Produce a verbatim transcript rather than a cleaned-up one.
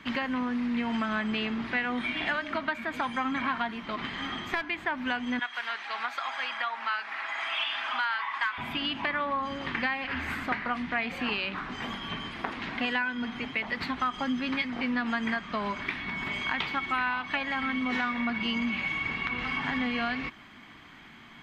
Ganon yung mga name. Pero, ewan ko, basta sobrang nakakalito. Sabi sa vlog na napanood ko, mas okay daw mag mag-taxi. Pero, guys, sobrang pricey eh. Kailangan magtipid. At saka, convenient din naman na to. At saka, kailangan mo lang maging, ano yon